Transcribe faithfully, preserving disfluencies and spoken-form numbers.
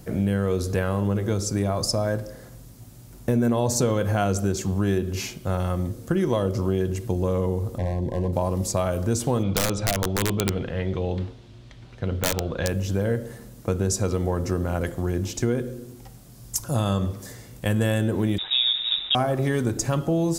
It narrows down when it goes to the outside. And then also it has this ridge, um, pretty large ridge below um, on the bottom side. This one does have a little bit of an angled, kind of beveled edge there, but this has a more dramatic ridge to it. Um, and then when you side here, the temples,